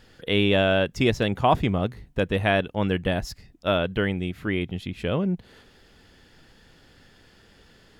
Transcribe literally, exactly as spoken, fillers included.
a uh, T S N coffee mug that they had on their desk uh, during the free agency show, and